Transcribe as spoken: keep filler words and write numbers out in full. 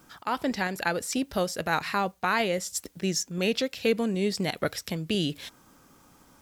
Oftentimes, I would see posts about how biased these major cable news networks can be.